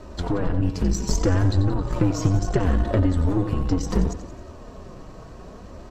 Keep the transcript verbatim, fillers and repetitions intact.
Square meters. Stand north facing stand and is walking distance.